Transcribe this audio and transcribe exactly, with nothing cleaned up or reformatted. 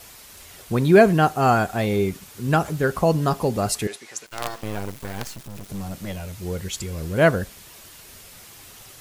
When you have not uh, a not, they're called knuckle dusters because they're not made out of brass. You can get them made out of wood or steel or whatever.